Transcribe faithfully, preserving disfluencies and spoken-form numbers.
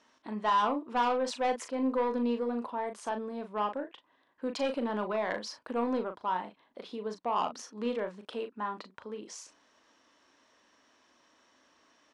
"And thou, valorous Redskin?" Golden Eagle inquired suddenly of Robert, who, taken unawares, could only reply that he was Bobs, leader of the Cape Mounted Police.